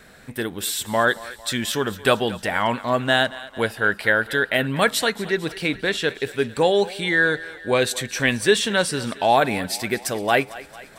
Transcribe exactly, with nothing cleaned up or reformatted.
that it was smart to sort of double down on that with her character. And much like we did with Kate Bishop, if the goal here was to transition us as an audience to get to like